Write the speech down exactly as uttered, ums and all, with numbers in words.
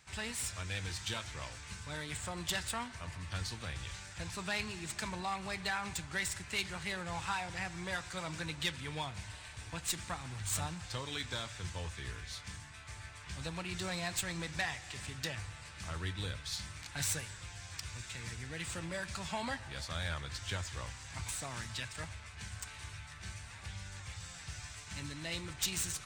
Please? My name is Jethro. Where are you from, Jethro? I'm from Pennsylvania. Pennsylvania, you've come a long way down to Grace Cathedral here in Ohio to have a miracle, and I'm going to give you one. What's your problem, son? I'm totally deaf in both ears. Well, then what are you doing answering me back if you're deaf? I read lips. I see. Okay, are you ready for a miracle, Homer? Yes, I am. It's Jethro. I'm sorry, Jethro. In the name of Jesus